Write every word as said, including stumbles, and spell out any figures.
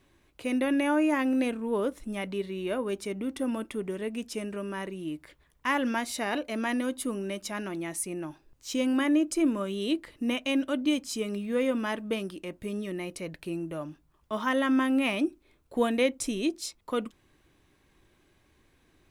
kendo ne oyang' ne ruoth nyadiriyo weche duto motudore gi chenro mar yik. Earl Marshal ema ne ochung' ne chano nyasino. Chieng' manitimo yik ne en odiechieng' yueyo mar bengi e piny United Kingdom. Ohala mang'eny, kuonde tich kod